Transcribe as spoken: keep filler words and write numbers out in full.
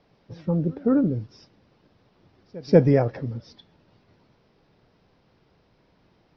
From the pyramids, said the alchemist.